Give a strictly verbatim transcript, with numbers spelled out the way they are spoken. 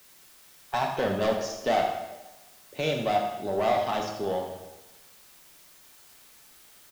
After Milt's death, Payne left Lowell High School.